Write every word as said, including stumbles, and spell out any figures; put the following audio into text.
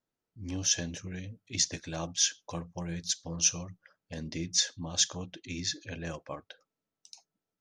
New Century is the club's corporate sponsor and its mascot is a leopard.